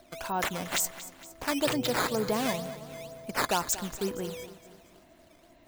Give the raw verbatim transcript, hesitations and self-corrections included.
or cosmos, time doesn't just slow down, it stops completely.